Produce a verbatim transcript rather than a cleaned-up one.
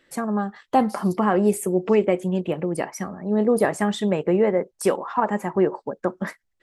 像了吗？但很不好意思，我不会在今天点鹿角巷了，因为鹿角巷是每个月的九号它才会有活动。